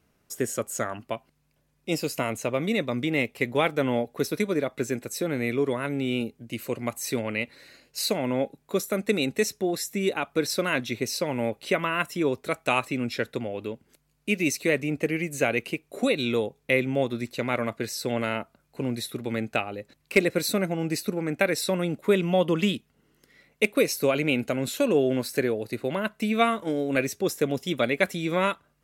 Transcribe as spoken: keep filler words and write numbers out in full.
stessa zampa. In sostanza, bambini e bambine che guardano questo tipo di rappresentazione nei loro anni di formazione sono costantemente esposti a personaggi che sono chiamati o trattati in un certo modo. Il rischio è di interiorizzare che quello è il modo di chiamare una persona con un disturbo mentale, che le persone con un disturbo mentale sono in quel modo lì. E questo alimenta non solo uno stereotipo, ma attiva una risposta emotiva negativa